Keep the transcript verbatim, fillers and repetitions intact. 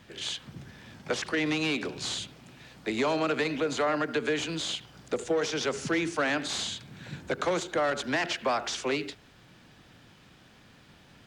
The Screaming Eagles, the Yeomen of England's armored divisions, the forces of Free France, the Coast Guard's Matchbox fleet,